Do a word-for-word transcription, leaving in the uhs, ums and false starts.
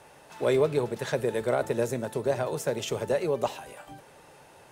ويوجه باتخاذ الإجراءات اللازمة تجاه أسر الشهداء والضحايا.